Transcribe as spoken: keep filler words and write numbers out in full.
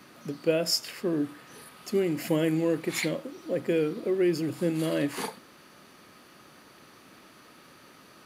the best for doing fine work. It's not like a, a razor thin knife.